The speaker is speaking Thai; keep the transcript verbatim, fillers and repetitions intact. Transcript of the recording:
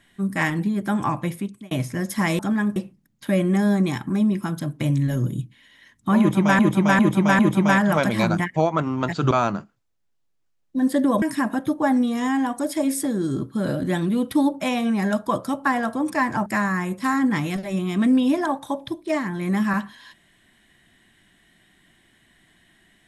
การที่จะต้องออกไปฟิตเนสแล้วใช้กำลังเทรนเนอร์เนี่ยไม่มีความจำเป็นเลยเพราะอยู่ที่บ้านอยู่ที่บ้านอยู่ที่บ้านอยู่ที่บ้านเราก็ทำได้เพราะว่ามันมันสะดวกอ่ะมันสะดวกมากค่ะเพราะทุกวันนี้เราก็ใช้สื่อเผื่ออย่าง YouTube เองเนี่ยเรากดเข้าไปเราต้องการออกกายท่าไหนอะไรยังไงมันมีให้เราครบทุกอย่างเลยนะคะ